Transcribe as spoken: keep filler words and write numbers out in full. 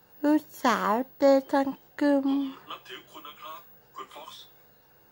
ลูกสาวเตทันกึมนับถือคุณนะครับคุณฟ็อกซ์